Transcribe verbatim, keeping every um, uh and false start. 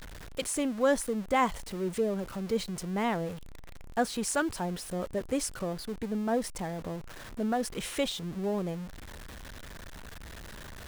It seemed worse than death to reveal her condition to Mary, else she sometimes thought that this course would be the most terrible, the most efficient warning.